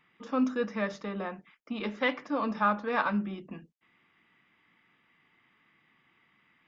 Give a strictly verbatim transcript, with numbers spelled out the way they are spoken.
von Drittherstellern, die Effekte und Hardware anbieten.